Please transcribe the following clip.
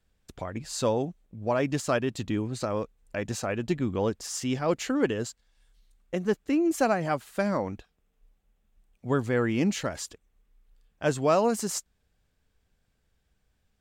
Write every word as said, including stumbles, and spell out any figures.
party. So what I decided to do was I, I decided to Google it to see how true it is. And the things that I have found were very interesting, as well as this